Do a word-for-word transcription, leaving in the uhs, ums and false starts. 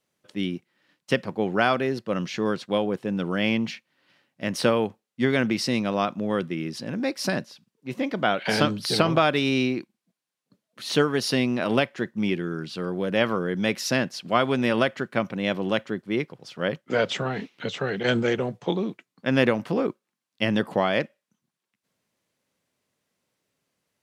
the typical route is, but I'm sure it's well within the range. And so you're going to be seeing a lot more of these, and it makes sense. You think about and, some, somebody know, servicing electric meters or whatever. It makes sense. Why wouldn't the electric company have electric vehicles, right? That's right. That's right. And they don't pollute. And they don't pollute. And they're quiet.